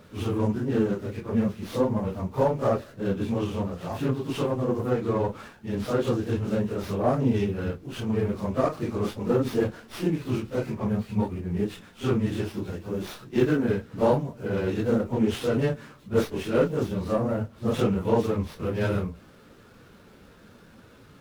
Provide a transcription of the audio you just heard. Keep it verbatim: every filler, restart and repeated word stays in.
że w Londynie takie pamiątki są, mamy tam kontakt, być może, że one trafią do Tuszowa Narodowego, więc cały czas jesteśmy zainteresowani, utrzymujemy kontakty, korespondencję z tymi, którzy takie pamiątki mogliby mieć, żeby mieć je tutaj. To jest jedyny dom, jedyne pomieszczenie bezpośrednio związane z naczelnym wodzem, z premierem.